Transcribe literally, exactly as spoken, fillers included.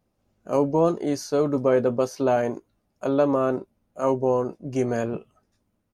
Aubonne is served by the bus line Allaman - Aubonne - Gimel.